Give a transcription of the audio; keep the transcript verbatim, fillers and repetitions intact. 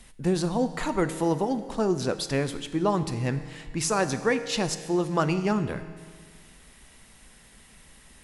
There's a whole cupboard full of old clothes upstairs which belong to him, besides a great chest full of money yonder.